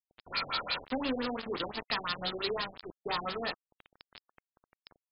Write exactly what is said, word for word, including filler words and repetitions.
พรุ่งนี้เราอยู่ตรงกลางเราหรือยังสุดยาวด้วย